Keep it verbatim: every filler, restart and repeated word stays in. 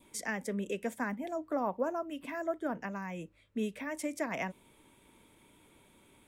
อาจจะมีเอกสารให้เรากรอกว่าเรามีค่าลดหย่อนอะไรมีค่าใช้จ่ายอะไร